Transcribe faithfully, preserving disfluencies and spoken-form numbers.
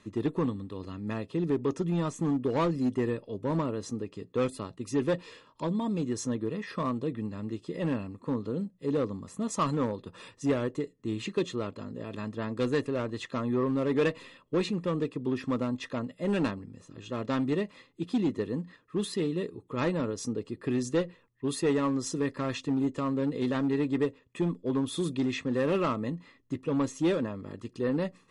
lideri konumunda olan Merkel ve Batı dünyasının doğal lideri Obama arasındaki dört saatlik zirve Alman medyasına göre şu anda gündemdeki en önemli konuların ele alınmasına sahne oldu. Ziyareti değişik açılardan değerlendiren gazetelerde çıkan yorumlara göre Washington'daki buluşmadan çıkan en önemli mesajlardan biri iki liderin Rusya ile Ukrayna arasındaki krizde Rusya yanlısı ve karşıtı militanların eylemleri gibi tüm olumsuz gelişmelere rağmen diplomasiye önem verdiklerine